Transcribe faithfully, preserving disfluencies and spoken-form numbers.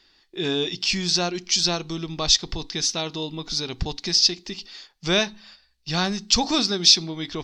iki yüzer üç yüzer bölüm başka podcastlerde olmak üzere podcast çektik ve yani çok özlemişim bu mikrofonu.